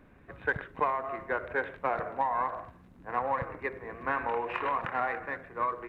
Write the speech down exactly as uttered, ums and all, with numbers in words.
At six o'clock, he's got to testify tomorrow, and I want him to get me a memo showing how he thinks it ought to be